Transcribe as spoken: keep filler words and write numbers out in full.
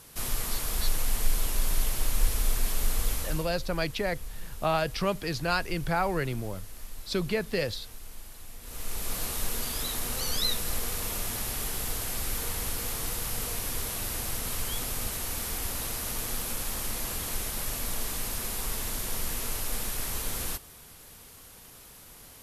And the last time I checked, uh, Trump is not in power anymore. So get this.